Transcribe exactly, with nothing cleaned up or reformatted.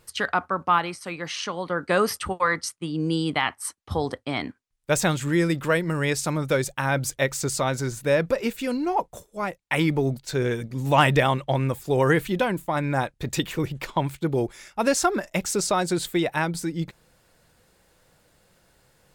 your upper body so your shoulder goes towards the knee that's pulled in. That sounds really great, Maria, some of those abs exercises there. But if you're not quite able to lie down on the floor, if you don't find that particularly comfortable, are there some exercises for your abs that you